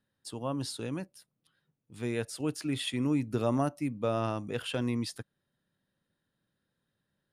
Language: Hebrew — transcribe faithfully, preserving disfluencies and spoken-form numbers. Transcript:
צורה מסוימת, ויצרו אצלי שינוי דרמטי באיך שאני מסתכל.